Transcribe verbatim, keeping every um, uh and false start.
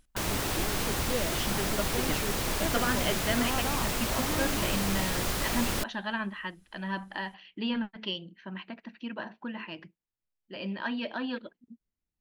بالضبط كده. بس طبعًا ده محتاج تركيز أكتر، لإن أنا مش هابقى شغّالة عند حد، أنا هابقى ليّا مكاني، فمحتاج تفكير بقى في كل حاجة، لإن أي أي غ